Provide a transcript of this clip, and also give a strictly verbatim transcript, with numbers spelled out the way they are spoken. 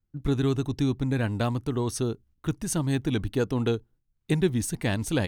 പ്രതിരോധ കുത്തിവയ്പ്പിന്റെ രണ്ടാമത്തെ ഡോസ് കൃത്യസമയത്ത് ലഭിക്കാത്തോണ്ട് എന്റെ വിസ ക്യാൻസൽ ആയി.